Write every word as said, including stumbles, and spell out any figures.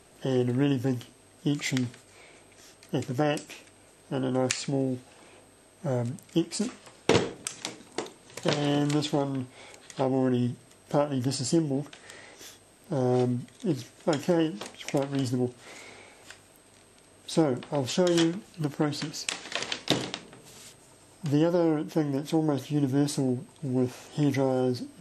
and a really big entry at the back and a nice small um, exit. And this one I've already partly disassembled. Um, it's okay, it's quite reasonable. So I'll show you the process. The other thing that's almost universal with hairdryers